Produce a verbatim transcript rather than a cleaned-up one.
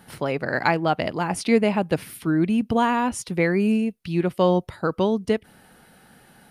flavor. I love it. Last year they had the Fruity Blast, very beautiful purple dip